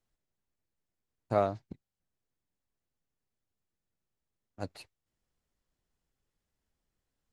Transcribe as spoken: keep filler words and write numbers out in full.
हाँ। अच्छा।